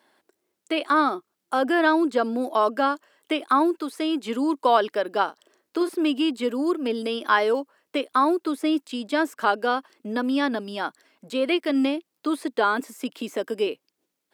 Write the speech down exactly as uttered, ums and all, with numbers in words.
ते हां अगर अ'ऊं जम्मू औगा ते अ'ऊं तुसें जरूर काल करगा तुस मिगी जरूर मिलने ई आएओ ते अ'ऊं तुसें चीजां सखागा नमियां नमियां जेह्दे कन्नै तुस डांस सिक्खी सकगे।